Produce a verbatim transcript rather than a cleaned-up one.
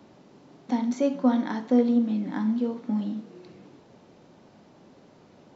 Tan Teck Guan Arthur Lim and Ang Yoke Mooi